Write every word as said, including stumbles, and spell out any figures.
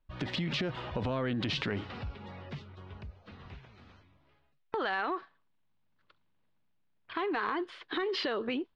the future of our industry. Hello. Hi, Mads. I'm Shelby.